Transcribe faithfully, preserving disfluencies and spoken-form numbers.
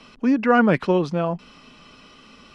Will you dry my clothes now?